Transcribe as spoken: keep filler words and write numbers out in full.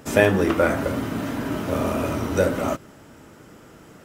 family backup uh, that